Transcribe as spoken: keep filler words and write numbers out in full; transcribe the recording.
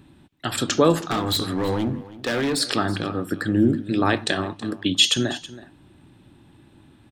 After twelve hours of rowing, Darius climbed out of the canoe and lied down on the beach to nap.